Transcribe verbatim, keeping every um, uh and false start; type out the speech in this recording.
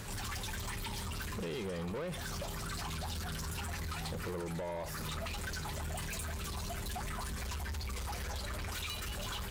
There you going, boy. Take a little bath.